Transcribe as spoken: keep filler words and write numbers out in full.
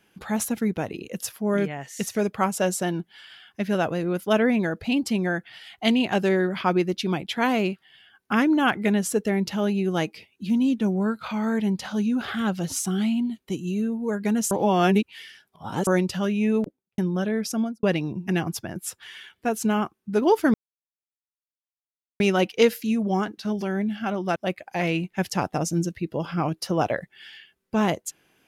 impress everybody. It's for, yes. it's for the process. And I feel that way with lettering or painting or any other hobby that you might try. I'm not going to sit there and tell you like, you need to work hard until you have a sign that you are going to sell on or until you can letter someone's wedding announcements. That's not the goal for me. Like if you want to learn how to letter, like I have taught thousands of people how to letter, but